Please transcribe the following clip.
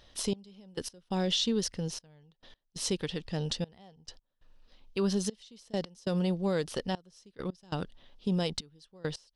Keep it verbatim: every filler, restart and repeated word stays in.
It seemed to him that so far as she was concerned, the secret had come to an end. It was as if she said in so many words that now the secret was out, he might do his worst.